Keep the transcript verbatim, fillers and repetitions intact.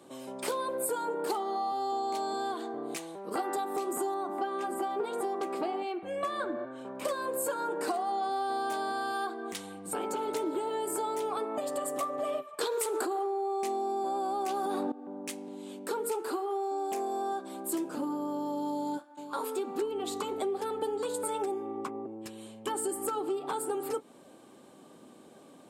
Komm zum Chor, runter vom Sofa, sei nicht so bequem. Mann, komm zum Chor, sei Teil der Lösung und nicht das Problem. Komm zum Chor, komm zum Chor, zum Chor. Auf der Bühne stehen, im Rampenlicht singen, das ist so wie aus nem Flug.